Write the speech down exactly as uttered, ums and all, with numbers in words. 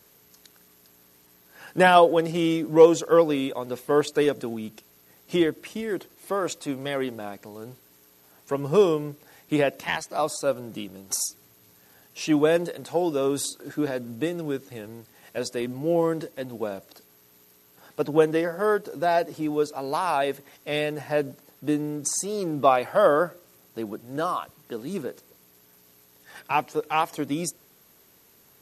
Now, when he rose early on the first day of the week, he appeared first to Mary Magdalene, from whom he had cast out seven demons. She went and told those who had been with him as they mourned and wept. But when they heard that he was alive and had been seen by her, they would not believe it. After, after these